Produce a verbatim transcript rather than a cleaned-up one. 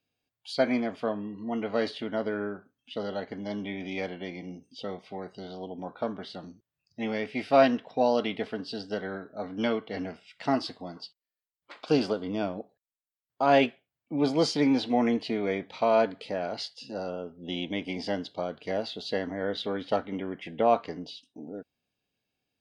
sending them from one device to another so that I can then do the editing and so forth is a little more cumbersome. Anyway, if you find quality differences that are of note and of consequence, please let me know. I was listening this morning to a podcast, uh, the Making Sense podcast with Sam Harris, where he's talking to Richard Dawkins.